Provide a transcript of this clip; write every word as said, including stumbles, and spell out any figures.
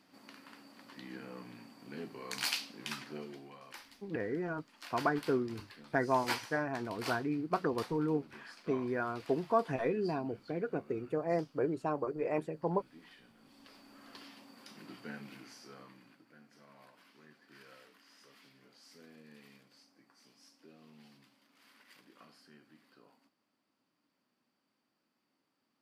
Để uh, họ bay từ Sài Gòn ra Hà Nội và đi bắt đầu vào tour luôn thì uh, cũng có thể là một cái rất là tiện cho em. Bởi vì sao? Bởi vì em sẽ không mất